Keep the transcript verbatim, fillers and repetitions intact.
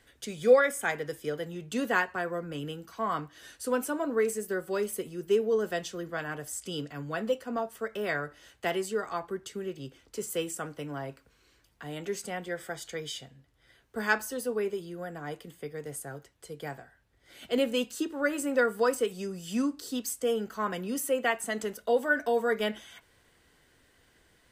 to your side of the field, and you do that by remaining calm. So when someone raises their voice at you, they will eventually run out of steam. And when they come up for air, that is your opportunity to say something like, I understand your frustration. Perhaps there's a way that you and I can figure this out together. And if they keep raising their voice at you, you keep staying calm, and you say that sentence over and over again.